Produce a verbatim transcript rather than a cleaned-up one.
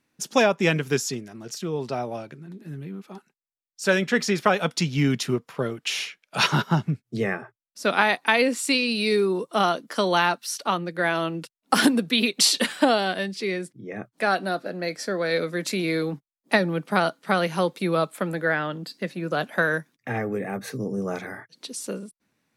let's play out the end of this scene then. Let's do a little dialogue and then, and then maybe move on. So I think Trixie, it's probably up to you to approach. Um, yeah. So I, I see you uh, collapsed on the ground on the beach, uh, and she has yeah. gotten up and makes her way over to you and would pro- probably help you up from the ground if you let her. I would absolutely let her. Just says,